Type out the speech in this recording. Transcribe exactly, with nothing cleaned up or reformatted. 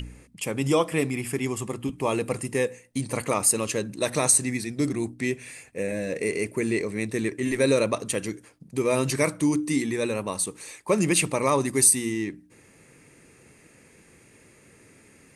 cioè mediocre mi riferivo soprattutto alle partite intraclasse, no? Cioè la classe divisa in due gruppi eh, e, e quelli ovviamente il, il livello era basso, cioè gio- dovevano giocare tutti, il livello era basso. Quando invece parlavo di questi